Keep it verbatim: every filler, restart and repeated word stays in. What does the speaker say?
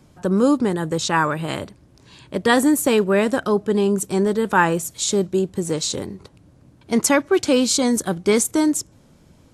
the movement of the shower head. It doesn't say where the openings in the device should be positioned. Interpretations of distance,